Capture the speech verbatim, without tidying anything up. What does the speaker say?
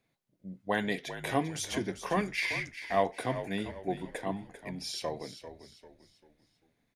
When it when comes it to the crunch, to crunch, our company, company will become insolvent. insolvent.